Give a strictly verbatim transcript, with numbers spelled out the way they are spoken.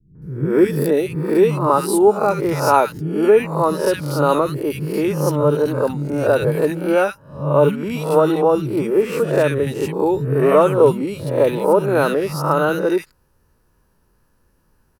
Masuoka के साथ unite concepts नामक एक खेल संवर्धन कंपनी का गठन किया और बीच वॉलीबॉल की विश्व चैंपियनशिप को रेडोंडो बीच, कैलिफोर्निया में स्थानांतरित